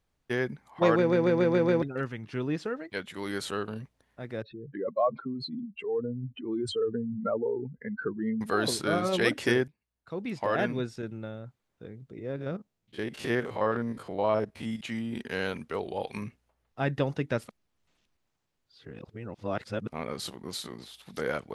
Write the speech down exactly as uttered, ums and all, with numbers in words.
Kid. Wait, wait, wait, wait, wait, wait, wait, wait. Irving, Julius Irving? Yeah, Julius Irving. I got you. You got Bob Cousy, Jordan, Julius Irving, Melo, and Kareem versus oh, uh, J Kidd. Kobe's Harden. Dad was in uh thing, but yeah, go. J Kidd, Harden, Kawhi, P G, and Bill Walton. I don't think that's real. We don't flex that. Oh, that's this is what they have.